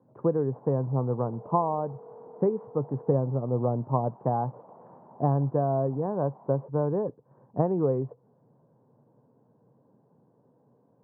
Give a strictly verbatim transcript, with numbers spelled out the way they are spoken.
Twitter is Fans on the Run Pod. Facebook is Fans on the Run Podcast. And, uh, yeah, that's, that's about it. Anyways,